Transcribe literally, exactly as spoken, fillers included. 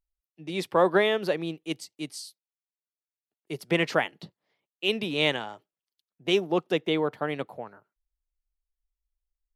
these programs, I mean, it's it's it's been a trend. Indiana, they looked like they were turning a corner.